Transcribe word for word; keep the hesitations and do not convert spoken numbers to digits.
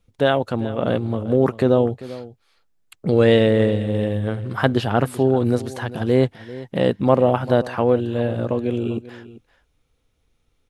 بتاعه، وكان مغ- مغمور كده و... ومحدش عارفه، الناس بتضحك عليه. آه، مرة واحدة اتحول آه، راجل